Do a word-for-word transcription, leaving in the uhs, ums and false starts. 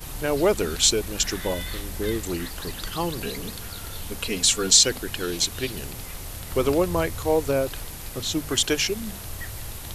Now whether, said Mister Boffin, gravely propounding the case for his secretary's opinion, whether one might call that a superstition?